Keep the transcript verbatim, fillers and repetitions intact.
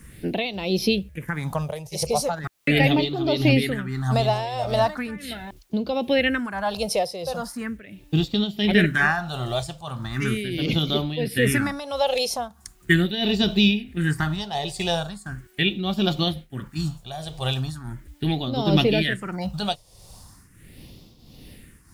Ren, ahí sí. Fija bien con Ren, si es se que pasa se... de... Viene, viene, viene, viene, viene, viene, me da, me da cringe. Nunca va a poder enamorar a alguien si hace eso. Pero siempre. Pero es que no está intentándolo, lo hace por meme. Sí. Usted está muy pues en serio. Ese meme no da risa. Que no te da risa a ti, pues está bien, a él sí le da risa. Él no hace las cosas por ti, las hace por él mismo. Como cuando no, tú te sí maquillas. Lo hace por mí. Tú te maquillas.